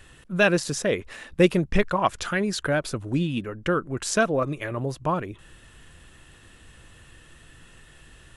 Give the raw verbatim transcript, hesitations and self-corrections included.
That is to say, they can pick off tiny scraps of weed or dirt which settle on the animal's body.